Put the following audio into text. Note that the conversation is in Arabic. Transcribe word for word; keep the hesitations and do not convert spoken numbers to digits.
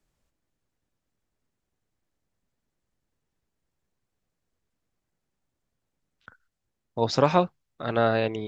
هو بصراحة أنا يعني